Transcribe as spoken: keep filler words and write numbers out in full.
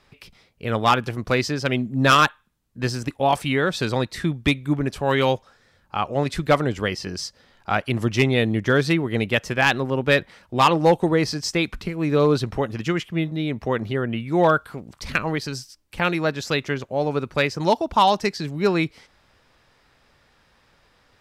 in a lot of different places. I mean, not this is the off year, so there's only two big gubernatorial, uh, only two governor's races uh, in Virginia and New Jersey. We're going to get to that in a little bit. A lot of local races at state, particularly those important to the Jewish community, important here in New York, town races, county legislatures all over the place. And local politics is really